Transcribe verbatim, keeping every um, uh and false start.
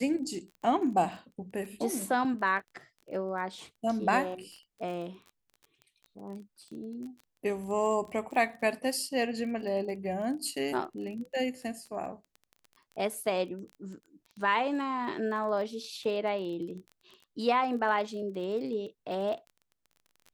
De âmbar, o perfume? De sambac, eu acho sambac? que é. É. Jardim. Eu vou procurar, que eu quero ter cheiro de mulher elegante, Não. linda e sensual. É sério. Vai na, na loja e cheira ele. E a embalagem dele é